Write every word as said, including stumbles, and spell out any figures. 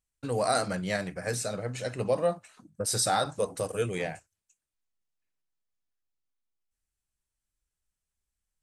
وامن يعني. بحس انا ما بحبش اكل بره، بس ساعات بضطر له يعني.